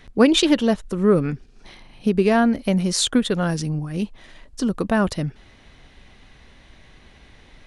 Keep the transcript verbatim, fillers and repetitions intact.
When she had left the room, he began in his scrutinizing way to look about him.